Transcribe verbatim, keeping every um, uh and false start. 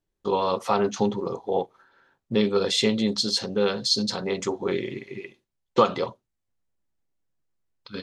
说发生冲突了以后，那个先进制程的生产链就会断掉。对，